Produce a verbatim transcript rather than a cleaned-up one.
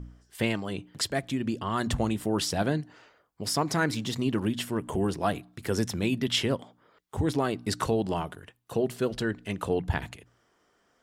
family expect you to be on twenty-four seven, well, sometimes you just need to reach for a Coors Light because it's made to chill. Coors Light is cold lagered, cold filtered, and cold packaged.